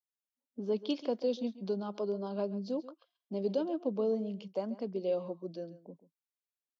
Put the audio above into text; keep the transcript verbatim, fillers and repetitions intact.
За кілька тижнів до нападу на Гандзюк невідомі побили Нікітенка біля його будинку.